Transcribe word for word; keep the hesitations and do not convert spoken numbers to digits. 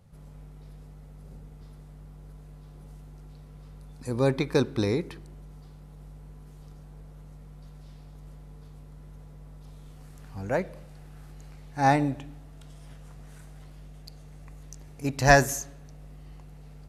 a vertical plate all right, and it has